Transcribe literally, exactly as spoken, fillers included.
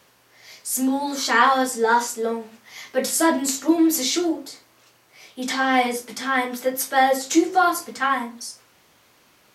Small showers last long, but sudden storms are short. He tires betimes that spurs too fast betimes.